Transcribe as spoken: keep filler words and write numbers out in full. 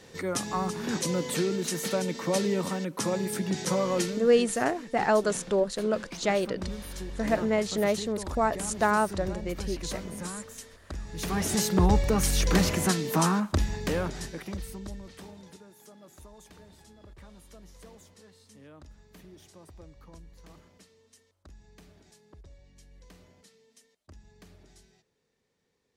Und natürlich ist deine Quali auch eine Quali für die Paralympics. Louisa, their eldest daughter, looked jaded, for her imagination was quite starved under their teachings. Ich weiß nicht mehr, ob das Sprechgesang war. Ja, er klingt so monoton, würde es anders aussprechen, aber kann es da nicht aussprechen. Ja, viel Spaß beim Konter.